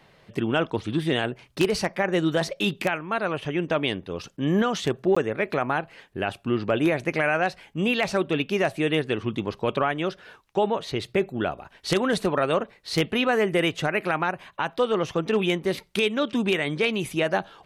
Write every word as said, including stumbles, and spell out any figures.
El Tribunal Constitucional quiere sacar de dudas y calmar a los ayuntamientos. No se puede reclamar las plusvalías declaradas ni las autoliquidaciones de los últimos cuatro años, como se especulaba. Según este borrador, se priva del derecho a reclamar a todos los contribuyentes que no tuvieran ya iniciada